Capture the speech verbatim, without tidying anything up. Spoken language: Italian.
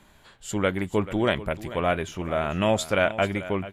sull'agricoltura, in particolare sulla nostra agricoltura